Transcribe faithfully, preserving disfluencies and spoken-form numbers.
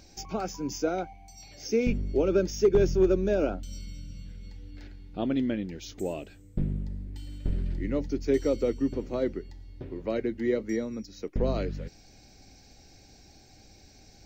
It's possum, sir. See? One of them cigarettes with a mirror. How many men in your squad? Enough to take out that group of hybrid. Provided we have the element of surprise, I...